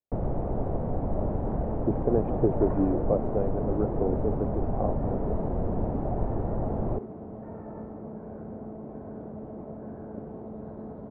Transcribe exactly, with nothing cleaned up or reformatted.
He finished his review by saying that the ripple was a disheartening experience.